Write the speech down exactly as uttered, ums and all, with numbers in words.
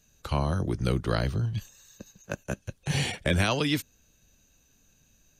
car with no driver? And how will you